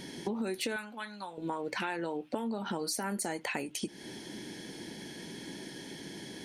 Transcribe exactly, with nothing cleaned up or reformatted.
我去將軍澳茂泰路幫個後生仔睇鐵